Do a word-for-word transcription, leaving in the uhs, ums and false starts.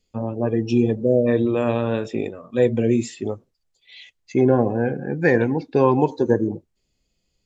Ah, la regia è bella, sì, no, lei è bravissima. Sì, no, è, è vero, è molto, molto carino.